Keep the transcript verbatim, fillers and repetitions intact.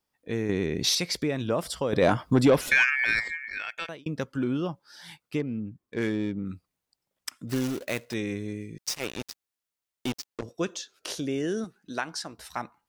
øh, Shakespeare in Love, tror jeg det er, hvor de opfører, der er en, der bløder gennem øh, ved at øh, tage et, et rødt klæde langsomt frem,